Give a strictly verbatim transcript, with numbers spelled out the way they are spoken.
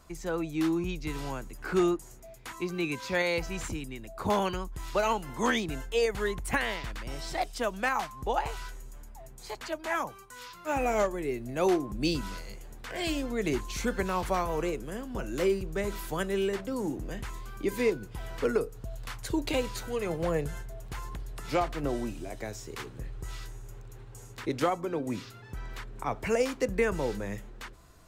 It's so you, he just wanted to cook. This nigga trash, he sitting in the corner. But I'm greening every time, man. Shut your mouth, boy. Shut your mouth. Y'all already know me, man. I ain't really tripping off all that, man. I'm a laid back, funny little dude, man. You feel me? But look, two K twenty-one dropping a week, like I said, man. It dropping a week. I played the demo, man.